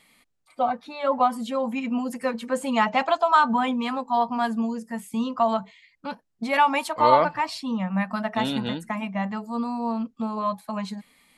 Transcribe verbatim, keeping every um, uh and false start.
Só que eu gosto de ouvir música, tipo assim, até pra tomar banho mesmo, eu coloco umas músicas assim, colo... no- geralmente eu coloco a Ó. caixinha, mas quando a caixinha tá Uhum. descarregada, eu vou no, no alto-falante.